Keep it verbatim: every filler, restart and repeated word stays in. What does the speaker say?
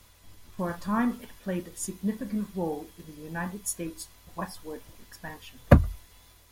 For a time it played a significant role in the United States westward expansion.